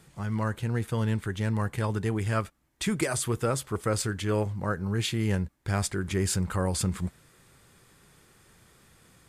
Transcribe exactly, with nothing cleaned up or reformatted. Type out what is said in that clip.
I'm Mark Henry, filling in for Jan Markell. Today we have two guests with us, Professor Jill Martin Rishi and Pastor Jason Carlson from